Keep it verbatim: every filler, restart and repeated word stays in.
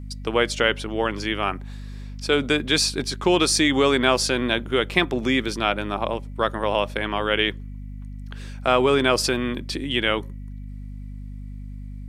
the White Stripes and Warren Zevon. So the, just it's cool to see Willie Nelson, who I can't believe is not in the Hall, Rock and Roll Hall of Fame already. Uh, Willie Nelson, to, you know,